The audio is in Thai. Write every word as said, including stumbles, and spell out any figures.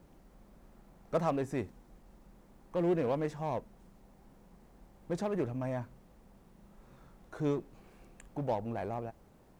ก็ทำเลยสิก็รู้เนี่ยว่าไม่ชอบไม่ชอบแล้วอยู่ทำไมอ่ะคือกูบอกมึงหลายรอบแล้ว